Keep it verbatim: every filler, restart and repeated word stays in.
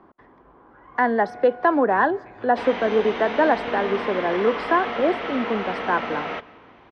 En l'aspecte moral, la superioritat de l'estalvi sobre el luxe és incontestable.